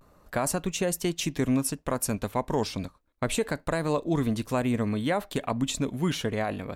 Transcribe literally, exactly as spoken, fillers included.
КАС от участия четырнадцать процентов опрошенных. Вообще, как правило, уровень декларируемой явки обычно выше реального,